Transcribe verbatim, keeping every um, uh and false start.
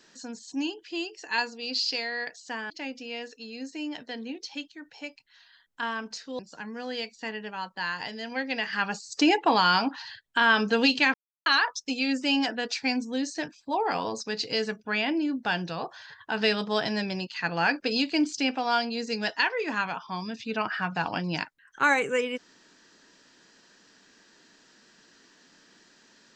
Some sneak peeks as we share some ideas using the new Take Your Pick um, tools. I'm really excited about that. And then we're going to have a stamp along um, the week after that using the Translucent Florals, which is a brand new bundle available in the mini catalog. But you can stamp along using whatever you have at home if you don't have that one yet. All right, ladies.